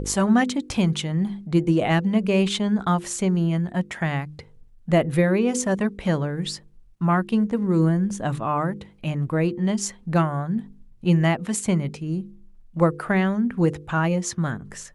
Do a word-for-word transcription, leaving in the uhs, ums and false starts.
So much attention did the abnegation of Simeon attract that various other pillars, marking the ruins of art and greatness gone in that vicinity, were crowned with pious monks.